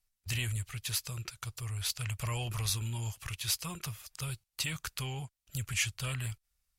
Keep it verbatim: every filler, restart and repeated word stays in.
древние протестанты, которые стали прообразом новых протестантов, да, те, кто не почитали